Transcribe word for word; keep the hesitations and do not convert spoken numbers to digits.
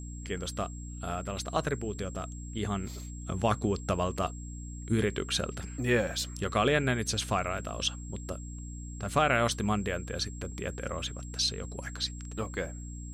mielenkiintoista ää, tällaista attribuutiota ihan vakuuttavalta yritykseltä, yes. joka oli ennen itse asiassa FireEyeta-osa, mutta tai FireEye osti Mandiantin ja sitten tiet erosivat tässä joku aika sitten. Okei. Okay.